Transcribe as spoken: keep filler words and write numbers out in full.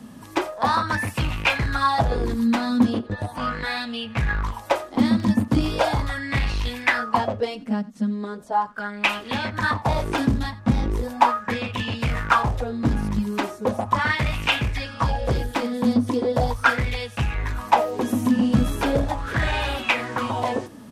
I'm a supermodel and mommy, see mommy. Amnesty International got Bangkok to Montauk on lock. Love my ex and my Angela, baby, you are promiscuous. Was tired, it's ridiculous, ridiculous, ridiculous.